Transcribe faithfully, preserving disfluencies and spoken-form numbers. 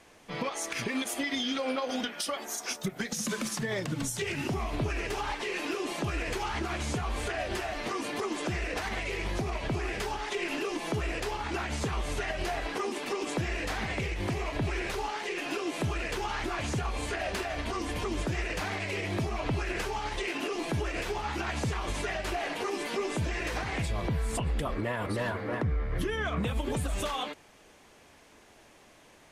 bust. In the city, you don't know who to trust. The big slip scandals. Getting drunk with it, getting loose with it. Like Shout said, let Bruce Bruce hit it. Getting drunk with it, getting loose with it. Like Shout said, let Bruce Bruce hit it. Getting drunk with it, getting loose with it. Like Shout said, let Bruce Bruce hit it. Getting drunk with it, getting loose with it. Like Shout said, let Bruce Bruce hit it. Fucked up now, now, now. Yeah, never was a thug.